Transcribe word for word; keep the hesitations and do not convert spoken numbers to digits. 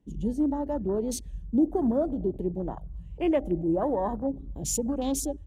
de desembargadores no comando do tribunal. Ele atribui ao órgão a segurança